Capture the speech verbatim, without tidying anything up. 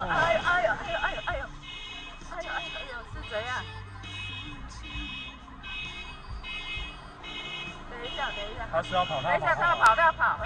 哎呦哎呦哎呦哎呦哎呦哎呦哎呦是怎样？等一下等一下，他是要跑，他要跑，等一下他要跑他要跑。